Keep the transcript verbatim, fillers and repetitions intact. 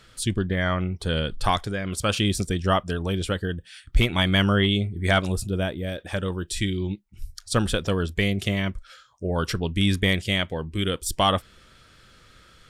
super down to talk to them, especially since they dropped their latest record, Paint My Memory. If you haven't listened to that yet, head over to Somerset Thrower's Bandcamp or Triple B's Bandcamp or boot up Spotify.